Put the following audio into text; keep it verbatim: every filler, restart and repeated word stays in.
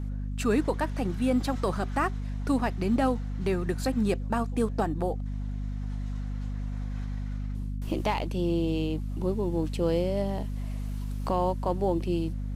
chuối của các thành viên trong tổ hợp tác thu hoạch đến đâu đều được doanh nghiệp bao tiêu toàn bộ. Hiện tại thì mỗi một buồng chuối có có buồng thì